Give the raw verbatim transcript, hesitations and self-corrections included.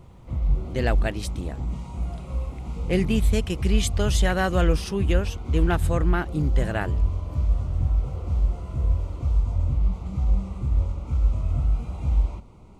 de la Eucaristía. Él dice que Cristo se ha dado a los suyos de una forma integral.